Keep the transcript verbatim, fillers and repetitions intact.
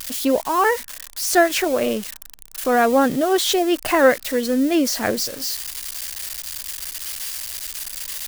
If you are, search away, for I want no shady characters in these houses.